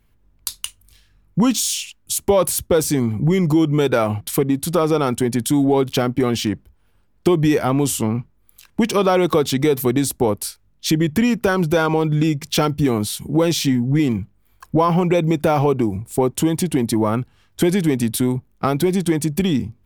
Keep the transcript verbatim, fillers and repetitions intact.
Which sports person win gold medal for the two thousand twenty-two World Championship? Tobi Amusun. Which other record she get for this sport? She be three times Diamond League champions when she win one hundred meter hurdle for twenty twenty-one, twenty twenty-two, and twenty twenty-three.